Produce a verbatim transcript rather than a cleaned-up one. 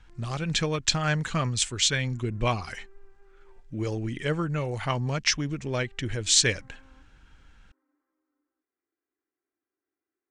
not until a time comes for saying goodbye will we ever know how much we would like to have said.